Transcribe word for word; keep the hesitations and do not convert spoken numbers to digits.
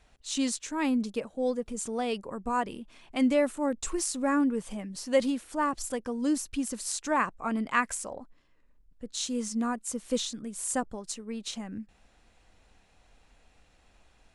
She is trying to get hold of his leg or body, and therefore twists round with him so that he flaps like a loose piece of strap on an axle. But she is not sufficiently supple to reach him.